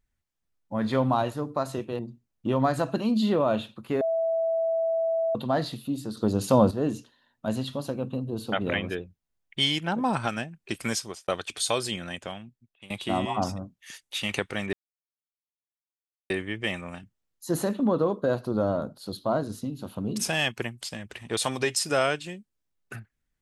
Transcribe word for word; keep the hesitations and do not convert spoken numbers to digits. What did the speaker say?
Onde eu mais eu passei per- e eu mais aprendi, eu acho, porque quanto mais difíceis as coisas são, às vezes, mais a gente consegue aprender sobre elas. Aprender. E na marra, né? Porque que nem se você tava, tipo, sozinho, né? Então, tinha Na que, marra. tinha que aprender vivendo, né? Você sempre morou perto da, dos seus pais, assim, sua família? Sempre, sempre. Eu só mudei de cidade